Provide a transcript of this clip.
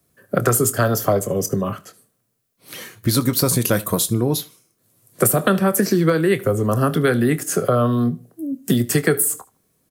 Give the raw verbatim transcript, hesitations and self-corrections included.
Das ist keinesfalls ausgemacht. Wieso gibt es das nicht gleich kostenlos? Das hat man tatsächlich überlegt. Also man hat überlegt, ähm, die Tickets